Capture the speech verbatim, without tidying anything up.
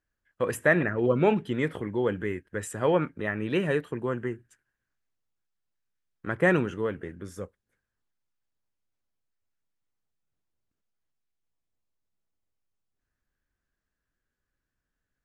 هو استنى، هو ممكن يدخل جوه البيت، بس هو م- يعني ليه هيدخل جوه البيت؟ مكانه مش جوه البيت بالظبط.